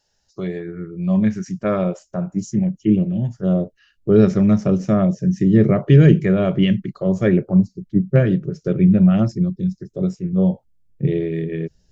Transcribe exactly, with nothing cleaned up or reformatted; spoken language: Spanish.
pues no necesitas tantísimo chile, ¿no? O sea, puedes hacer una salsa sencilla y rápida y queda bien picosa y le pones poquita y pues te rinde más y no tienes que estar haciendo eh,